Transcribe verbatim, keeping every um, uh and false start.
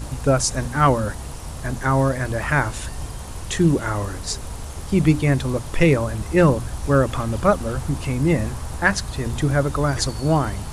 thus an hour, an hour and a half, two hours. He began to look pale and ill, whereupon the butler, who came in, asked him to have a glass of wine.